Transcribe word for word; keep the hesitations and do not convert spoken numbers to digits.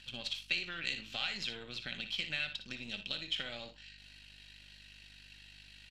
His most favored advisor was apparently kidnapped, leaving a bloody trail